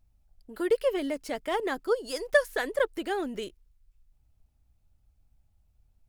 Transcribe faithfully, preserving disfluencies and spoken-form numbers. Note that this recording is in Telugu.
గుడికి వెళ్ళొచ్చాక నాకు ఎంతో సంతృప్తిగా ఉంది.